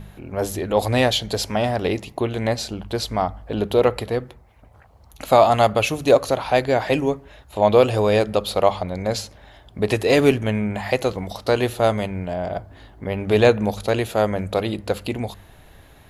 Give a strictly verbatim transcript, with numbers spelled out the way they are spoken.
المزي... الاغنيه عشان تسمعيها لقيتي كل الناس اللي بتسمع اللي بتقرا الكتاب. فانا بشوف دي اكتر حاجه حلوه في موضوع الهوايات ده بصراحه، ان الناس بتتقابل من حتت مختلفه، من من بلاد مختلفه، من طريقه تفكير مختلفه.